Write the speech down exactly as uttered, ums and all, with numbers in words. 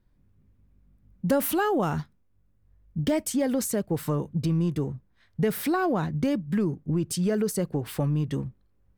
The flower get yellow circle for the middle. The flower dey blue with yellow circle for middle.